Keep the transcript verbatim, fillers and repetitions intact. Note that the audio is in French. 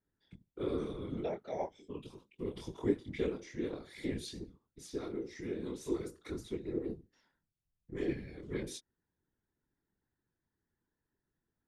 Euh, D'accord. notre, notre coéquipier l'a tué à réussir. Si à le tuer, ça ne reste qu'un seul ennemi. Mais même si